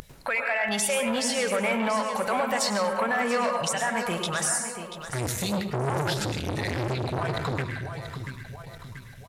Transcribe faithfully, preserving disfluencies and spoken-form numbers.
これからにせんにじゅうごねんの子どもたちの行いを見定めていきます。